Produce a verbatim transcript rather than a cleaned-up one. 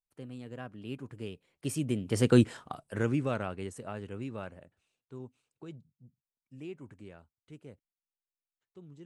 हफ्ते में ही अगर आप लेट उठ गए किसी दिन, जैसे कोई अ, रविवार आ गया, जैसे आज रविवार है, तो कोई लेट उठ गया, ठीक है, तो मुझे